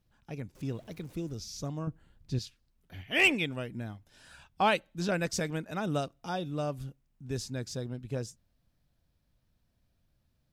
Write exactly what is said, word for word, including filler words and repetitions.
I can feel it. I can feel the summer just hanging right now. All right, this is our next segment, and I love I love this next segment because